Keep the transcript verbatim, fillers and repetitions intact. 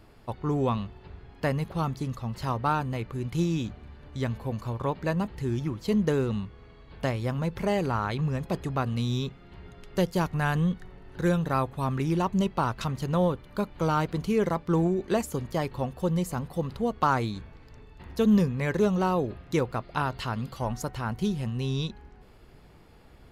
ออกลวงแต่ในความจริงของชาวบ้านในพื้นที่ยังคงเคารพและนับถืออยู่เช่นเดิมแต่ยังไม่แพร่หลายเหมือนปัจจุบันนี้แต่จากนั้นเรื่องราวความลี้ลับในป่าคำชะโนดก็กลายเป็นที่รับรู้และสนใจของคนในสังคมทั่วไปจนหนึ่งในเรื่องเล่าเกี่ยวกับอาถรรพ์ของสถานที่แห่งนี้